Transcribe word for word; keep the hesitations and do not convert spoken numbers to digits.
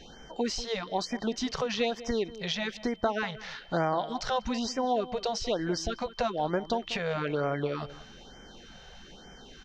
haussier. Ensuite le titre G F T, G F T pareil, euh, entrée en position euh, potentielle le cinq octobre en même temps que le, le